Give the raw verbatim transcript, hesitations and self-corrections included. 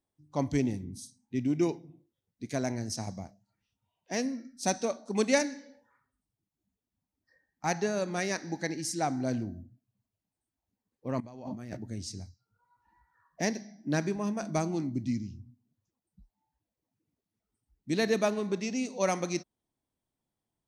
companions. Dia duduk di kalangan sahabat. And satu kemudian ada mayat bukan Islam lalu. Orang bawa mayat bukan Islam. And Nabi Muhammad bangun berdiri. Bila dia bangun berdiri, orang bagi